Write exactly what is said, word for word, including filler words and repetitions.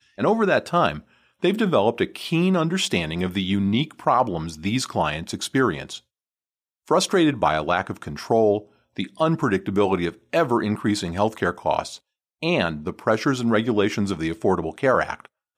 And over that time, they've developed a keen understanding of the unique problems these clients experience. Frustrated by a lack of control, the unpredictability of ever-increasing healthcare costs, and the pressures and regulations of the Affordable Care Act,